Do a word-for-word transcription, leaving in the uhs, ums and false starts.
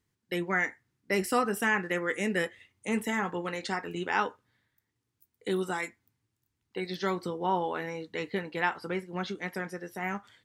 they weren't, they saw the sign that they were in the, in town, but when they tried to leave out, it was like, they just drove to a wall and they, they couldn't get out. So basically, once you enter into the town,